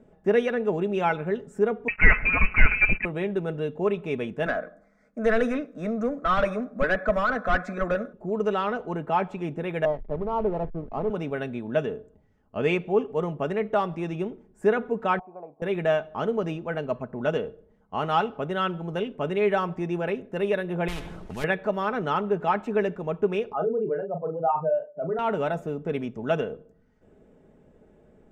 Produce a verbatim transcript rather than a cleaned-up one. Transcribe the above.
திரையரங்க உரிமையாளர்கள் சிறப்பு வேண்டும் என்று கோரிக்கை வைத்தனர். இந்த நிலையில் இன்றும் நாளையும் வழக்கமான காட்சிகளுடன் கூடுதலான ஒரு காட்சியை திரையிட தமிழ்நாடு அரசு அனுமதி வழங்கியுள்ளது. அதேபோல் வரும் பதினெட்டாம் தேதியும் சிறப்பு காட்சிகளை திரையிட அனுமதி வழங்கப்பட்டுள்ளது. ஆனால் பதினான்கு முதல் பதினேழாம் தேதி வரை திரையரங்குகளில் வழக்கமான நான்கு காட்சிகளுக்கு மட்டுமே அனுமதி வழங்கப்படுவதாக தமிழ்நாடு அரசு தெரிவித்துள்ளது.